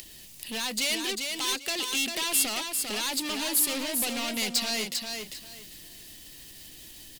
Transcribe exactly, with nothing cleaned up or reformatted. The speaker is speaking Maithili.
राजेंद्र पाकल ईटा सँ राजमहल सेहो बनौने छथि।